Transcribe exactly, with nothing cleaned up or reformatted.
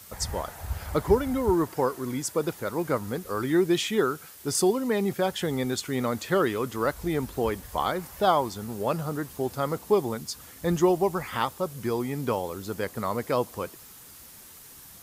hotspot. According to a report released by the federal government earlier this year, the solar manufacturing industry in Ontario directly employed five thousand one hundred full-time equivalents and drove over half a billion dollars of economic output.